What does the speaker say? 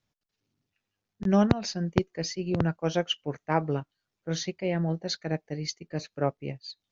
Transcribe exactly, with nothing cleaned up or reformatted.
No en el sentit que sigui una cosa exportable, però sí que hi ha moltes característiques pròpies.